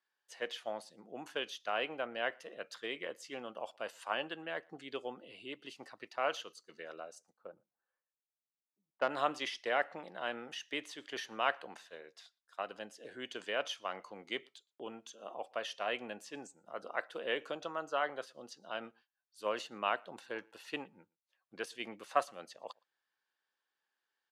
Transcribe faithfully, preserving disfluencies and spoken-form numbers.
Hedgefonds im Umfeld steigender Märkte Erträge erzielen und auch bei fallenden Märkten wiederum erheblichen Kapitalschutz gewährleisten können. Dann haben sie Stärken in einem spätzyklischen Marktumfeld, gerade wenn es erhöhte Wertschwankungen gibt und auch bei steigenden Zinsen. Also aktuell könnte man sagen, dass wir uns in einem solchen Marktumfeld befinden. Und deswegen befassen wir uns ja auch